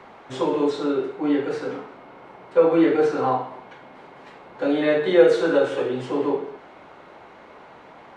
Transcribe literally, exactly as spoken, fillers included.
速度是 v_x 嘛，这 v_x 哈等于呢第二次的水平速度。